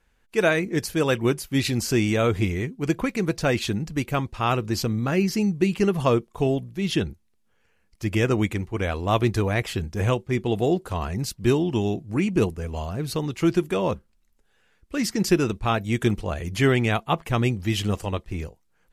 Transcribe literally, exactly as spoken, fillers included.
G'day, it's Phil Edwards, Vision C E O here, with a quick invitation to become part of this amazing beacon of hope called Vision. Together we can put our love into action to help people of all kinds build or rebuild their lives on the truth of God. Please consider the part you can play during our upcoming Vision-a-thon appeal.